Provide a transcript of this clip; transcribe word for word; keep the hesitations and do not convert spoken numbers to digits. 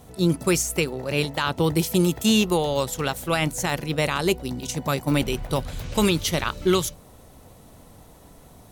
in queste ore. Il dato definitivo sull'affluenza arriverà alle quindici, poi come detto comincerà lo